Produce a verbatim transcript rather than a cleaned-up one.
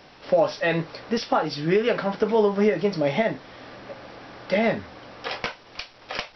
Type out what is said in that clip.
force, and this part is really uncomfortable over here against my hand. Damn.